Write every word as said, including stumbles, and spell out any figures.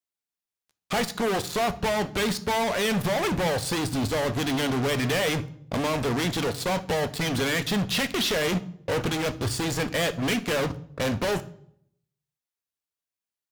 High school softball, baseball, and volleyball seasons all getting underway today. Among the regional softball teams in action, Chickasha opening up the season at Minco, and both